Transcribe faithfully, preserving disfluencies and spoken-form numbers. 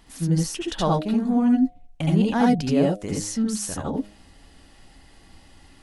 Mister Tulkinghorn any idea of this himself?